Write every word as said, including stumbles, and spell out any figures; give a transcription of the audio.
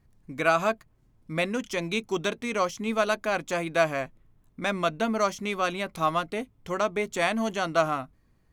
ਗ੍ਰਾਹਕ, "ਮੈਨੂੰ ਚੰਗੀ ਕੁਦਰਤੀ ਰੌਸ਼ਨੀ ਵਾਲਾ ਘਰ ਚਾਹੀਦਾ ਹੈ, ਮੈਂ ਮੱਧਮ ਰੌਸ਼ਨੀ ਵਾਲੀਆਂ ਥਾਵਾਂ 'ਤੇ ਥੋੜ੍ਹਾ ਬੇਚੈਨ ਹੋ ਜਾਂਦਾ ਹਾਂ।"